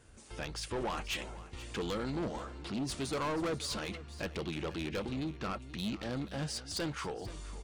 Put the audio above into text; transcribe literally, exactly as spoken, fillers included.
Thanks for watching. To learn more, please visit our website at w w w dot b m s central